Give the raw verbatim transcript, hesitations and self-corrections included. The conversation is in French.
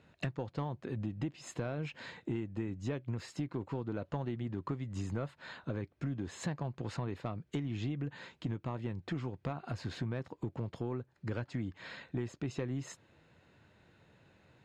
importante des dépistages et des diagnostics au cours de la pandémie de covid dix-neuf, avec plus de cinquante pour cent des femmes éligibles qui ne parviennent toujours pas à se soumettre au contrôle gratuit. Les spécialistes